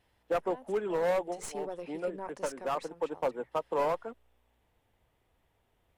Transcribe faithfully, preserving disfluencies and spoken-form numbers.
já procure logo uma oficina especializada para ele poder fazer essa troca